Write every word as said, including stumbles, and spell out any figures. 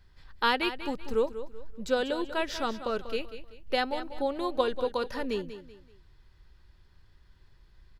আরেক পুত্র, জলৌকার সম্পর্কে তেমন কোনও গল্পকথা নেই।